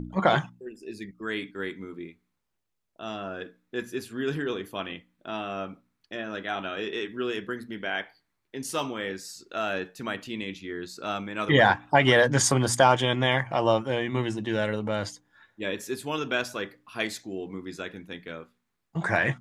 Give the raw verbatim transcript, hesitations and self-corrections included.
Okay. Is, is a great, great movie. Uh, it's it's really, really funny. Um, and like I don't know, it, it really it brings me back in some ways uh, to my teenage years. Um, in other yeah, ways, I get it. There's some nostalgia in there. I love uh, movies that do that are the best. Yeah, it's it's one of the best like high school movies I can think of. Okay.